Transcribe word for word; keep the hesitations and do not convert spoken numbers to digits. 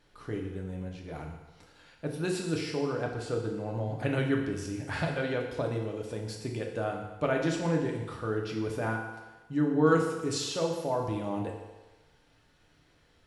created in the image of God. And so this is a shorter episode than normal. I know you're busy. I know you have plenty of other things to get done. But I just wanted to encourage you with that. Your worth is so far beyond